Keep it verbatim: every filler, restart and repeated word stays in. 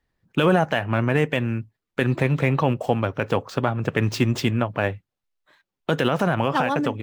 แล้วเวลาแตกมันไม่ได้เป็นเป็นเพลงเพลงคมคมๆแบบกระจกใช่ป่ะมันจะเป็นชิ้นชิ้นออกไปเออแต่ลักษณะมันก็คล้ายกระจก